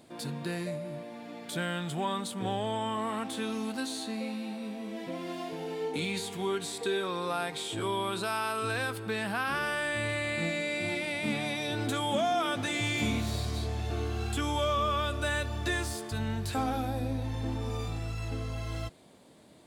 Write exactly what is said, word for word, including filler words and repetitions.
Today turns once more to the sea, eastward still like shores I left behind. Toward the east, toward that distant tide,